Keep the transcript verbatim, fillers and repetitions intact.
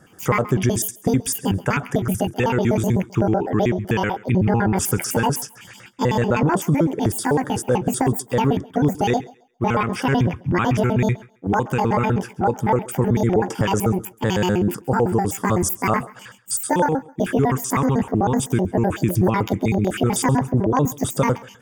strategies, tips, and tactics that they're using to reap their enormous success. And I'm also doing these focused episodes every Tuesday, where I'm sharing my journey, what I learned, what worked for me, what hasn't, and all those fun stuff. So if you're someone who wants to improve his marketing, if you're someone who wants to start